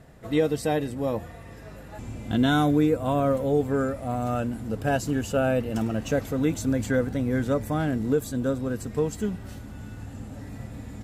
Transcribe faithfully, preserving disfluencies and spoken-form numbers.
The other side as well. And now we are over on the passenger side, and I'm going to check for leaks and make sure everything airs up fine and lifts and does what it's supposed to.